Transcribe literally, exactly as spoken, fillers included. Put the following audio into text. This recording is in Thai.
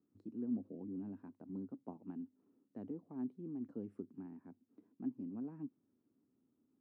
คิดเรื่องโมโหอยู่นั่นแหละครับแต่มือก็ปอกมันแต่ด้วยความที่มันเคยฝึกมาครับมันเห็นว่าร่าง